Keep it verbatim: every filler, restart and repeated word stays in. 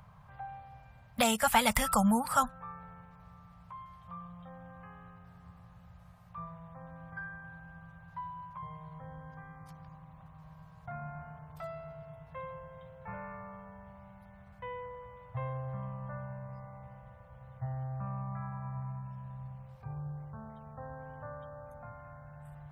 Đây có phải là thứ cậu muốn không?